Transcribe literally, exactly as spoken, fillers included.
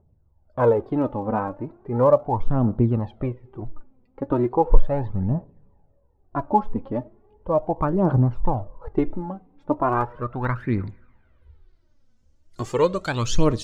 Αλλά εκείνο το βράδυ, την ώρα που ο Σαμ πήγαινε σπίτι του και το λυκόφως έσβηνε, ακούστηκε το από παλιά γνωστό χτύπημα στο παράθυρο του γραφείου. Ο Φρόντο καλωσόρισε